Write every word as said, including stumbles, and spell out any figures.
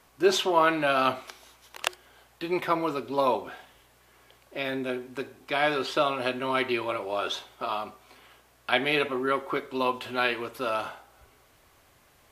This one uh, didn't come with a globe, and the, the guy that was selling it had no idea what it was. Um, I made up a real quick globe tonight with uh,